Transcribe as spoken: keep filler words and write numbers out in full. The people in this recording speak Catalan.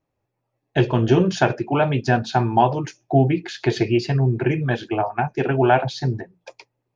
El conjunt s'articula mitjançant mòduls cúbics que segueixen un ritme esglaonat i regular ascendent.